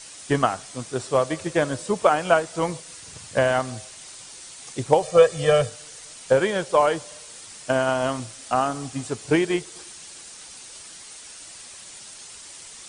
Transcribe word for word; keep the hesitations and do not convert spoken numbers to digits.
gemacht. Und das war wirklich eine super Einleitung. Ähm, ich hoffe, ihr erinnert euch ähm, an diese Predigt.